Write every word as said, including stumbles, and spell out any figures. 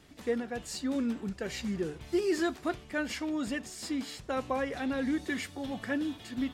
Generationenunterschiede. Diese Podcast-Show setzt sich dabei analytisch provokant mit